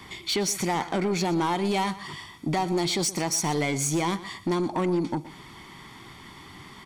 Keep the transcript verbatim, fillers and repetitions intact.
Siostra Róża Maria, dawna siostra Salezja, nam o nim